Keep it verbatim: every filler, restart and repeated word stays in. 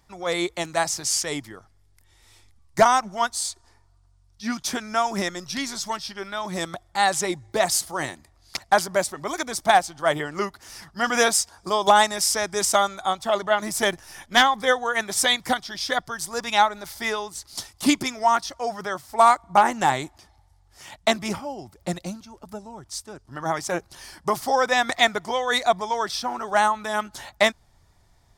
way, and that's a Savior. God wants you to know him, and Jesus wants you to know him as a best friend. As a best friend. But look at this passage right here in Luke. Remember this? Little Linus said this on, on Charlie Brown. He said, now there were in the same country shepherds living out in the fields, keeping watch over their flock by night. And behold, an angel of the Lord stood. Remember how he said it? Before them, and the glory of the Lord shone around them. And